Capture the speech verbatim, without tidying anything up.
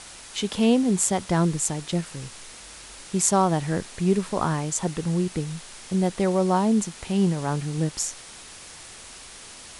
She came and sat down beside Geoffrey. He saw that her beautiful eyes had been weeping, and that there were lines of pain around her lips.